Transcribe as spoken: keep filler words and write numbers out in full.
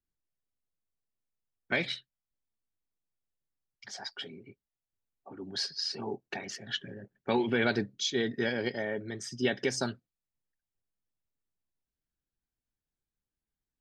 Echt? Das ist crazy. Aber du musst es so geil sein, schnell. Oh, warte, äh, äh, Man City hat gestern